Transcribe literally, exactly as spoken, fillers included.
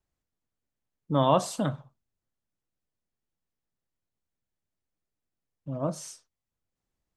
Nossa, nossa.